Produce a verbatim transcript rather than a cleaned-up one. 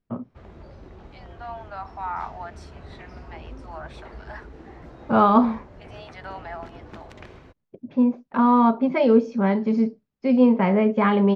运动的话，我其实没做什么，哦，最近一直都没有运动。平哦，平常有喜欢就是最近宅在家里面